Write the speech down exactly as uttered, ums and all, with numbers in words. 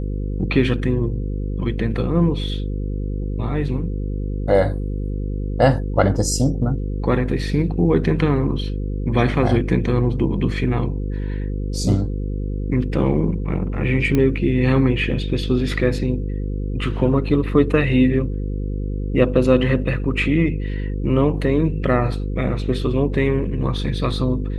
O que já tem oitenta anos, mais, né? É, é, quarenta e cinco, né? quarenta e cinco, oitenta anos. Vai fazer É, oitenta anos do, do final. sim. Então, a, a gente meio que realmente as pessoas esquecem de como aquilo foi terrível. E apesar de repercutir, não tem pra, as pessoas não têm uma sensação